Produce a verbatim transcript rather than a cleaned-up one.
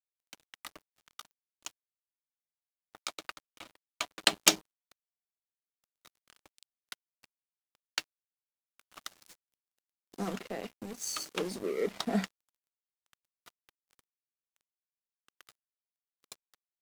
Okay, this is weird.